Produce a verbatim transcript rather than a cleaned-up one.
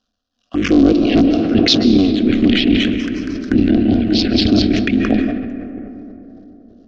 I've already had an experience with my sheep and their access with people.